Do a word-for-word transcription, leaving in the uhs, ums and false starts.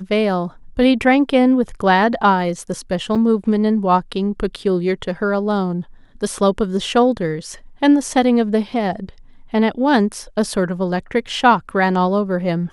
veil, but he drank in with glad eyes the special movement in walking peculiar to her alone, the slope of the shoulders, and the setting of the head, and at once a sort of electric shock ran all over him.